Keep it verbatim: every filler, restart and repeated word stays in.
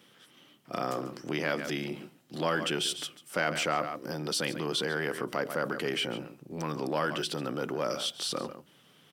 Um, we have the largest fab shop in the Saint Louis area for pipe fabrication, one of the largest in the Midwest. So